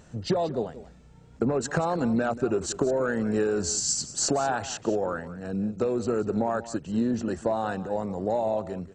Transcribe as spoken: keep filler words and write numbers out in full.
juggling. The most common method of scoring is slash scoring, and those are the marks that you usually find on the log. And